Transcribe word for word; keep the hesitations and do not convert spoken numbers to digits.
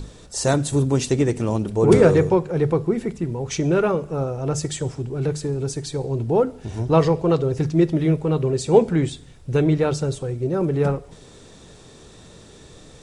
ساهمت في الفوتبول نشتكي ذاك الهاندبول. وي à l'époque à l'époque oui effectivement كشينا راه à la section football à la section handball l'argent qu'on a donné ثلاثمية مليون qu'on a donné c'est en plus d'un milliard cinq cents et guinéen milliard